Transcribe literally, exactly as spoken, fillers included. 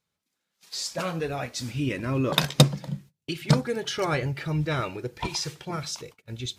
standard item here. Now look, if you're going to try and come down with a piece of plastic and just